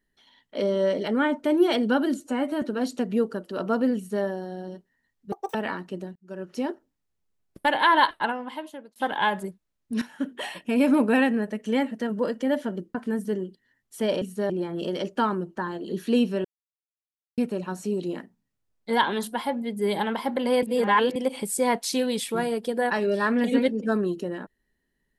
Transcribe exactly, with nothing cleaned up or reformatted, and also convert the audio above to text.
آه، الانواع التانية البابلز بتاعتها ما بتبقاش تابيوكا، بتبقى بابلز آه، بتفرقع كده. جربتيها؟ فرقعة؟ لا انا ما بحبش اللي بتفرقع دي. هي مجرد ما تاكليها تحطيها في بقك كده فبتنزل سائل، يعني ال- الطعم بتاع ال- الفليفر بتاع العصير يعني. لا مش بحب دي، انا بحب اللي هي دي العادية دي اللي تحسيها تشيوي شوية كده. ايوه اللي عامله زي كأن بت... الجامي كده.